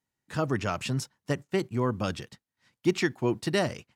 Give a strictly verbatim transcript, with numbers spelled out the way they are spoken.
coverage options that fit your budget. Get your quote today